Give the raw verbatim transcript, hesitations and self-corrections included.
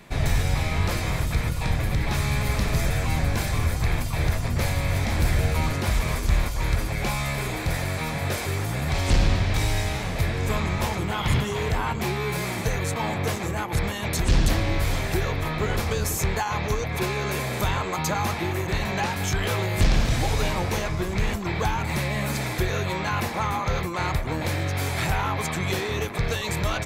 And I would feel it, find my target and I drill it. More than a weapon in the right hands, feel you're not part of my plans. I was created for things much